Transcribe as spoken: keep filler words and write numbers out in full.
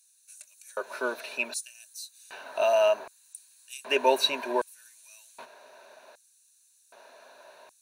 a pair of curved hemostats. Um, they, they both seem to work very well.